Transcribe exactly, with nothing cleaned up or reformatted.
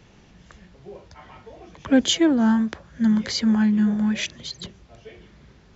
включи лампу на максимальную мощность